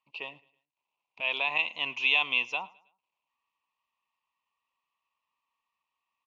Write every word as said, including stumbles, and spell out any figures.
ठीक है, पहला है एंड्रिया मेजा,